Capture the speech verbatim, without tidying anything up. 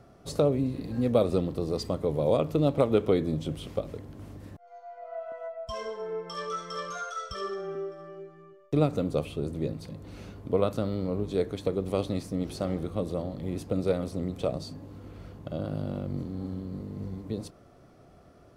Stał i nie bardzo mu to zasmakowało, ale to naprawdę pojedynczy przypadek. Latem zawsze jest więcej, bo latem ludzie jakoś tak odważniej z tymi psami wychodzą i spędzają z nimi czas. Ehm, więc